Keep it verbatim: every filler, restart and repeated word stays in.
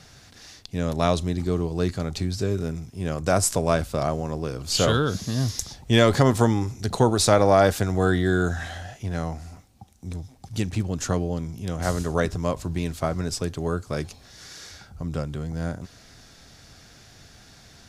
you know, allows me to go to a lake on a Tuesday, then, you know, that's the life that I want to live. So, sure, yeah. You know, coming from the corporate side of life and where you're, you know, getting people in trouble and, you know, having to write them up for being five minutes late to work, like, I'm done doing that.